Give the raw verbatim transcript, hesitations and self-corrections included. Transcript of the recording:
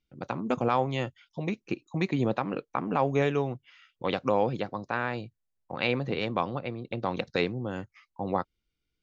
mà tắm rất là lâu nha, không biết không biết cái gì mà tắm tắm lâu ghê luôn. Còn giặt đồ thì giặt bằng tay, còn em thì em bận quá, em em toàn giặt tiệm mà. Còn quạt